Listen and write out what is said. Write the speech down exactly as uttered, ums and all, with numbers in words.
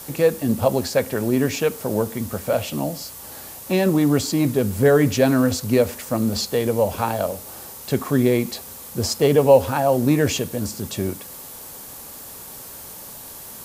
in public sector leadership for working professionals. And we received a very generous gift from the state of Ohio to create the State of Ohio Leadership Institute,